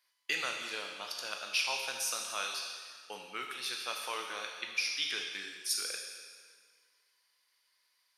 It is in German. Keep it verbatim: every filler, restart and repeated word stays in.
Immer wieder macht er an Schaufenstern Halt, um mögliche Verfolger im Spiegelbild zu